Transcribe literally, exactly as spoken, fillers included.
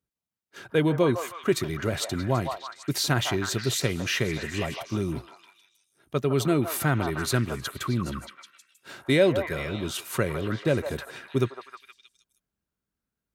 They were both prettily dressed in white, with sashes of the same shade of light blue. But there was no family resemblance between them. The elder girl was frail and delicate, with a